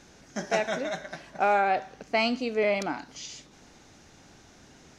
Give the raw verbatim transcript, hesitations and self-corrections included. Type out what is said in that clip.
All right, thank you very much.